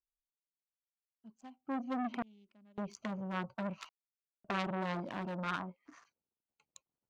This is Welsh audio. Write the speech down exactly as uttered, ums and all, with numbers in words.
Atebwyd fy nghi gan yr Eisteddfod orffen y bariau ar y maes.